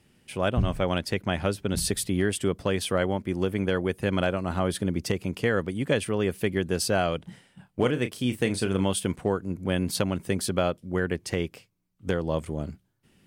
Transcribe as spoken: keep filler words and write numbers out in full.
Well, I don't know if I want to take my husband of sixty years to a place where I won't be living there with him, and I don't know how he's going to be taken care of. But you guys really have figured this out. What are the key things that are the most important when someone thinks about where to take their loved one?